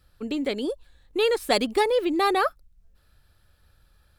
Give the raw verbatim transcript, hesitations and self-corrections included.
ఉండిందని నేను సరిగ్గానే విన్నానా?